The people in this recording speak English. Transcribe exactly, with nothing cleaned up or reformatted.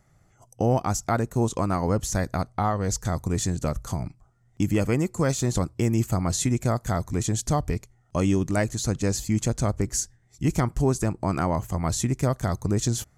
or as articles on our website at r s calculations dot com. If you have any questions on any pharmaceutical calculations topic, or you would like to suggest future topics, you can post them on our pharmaceutical calculations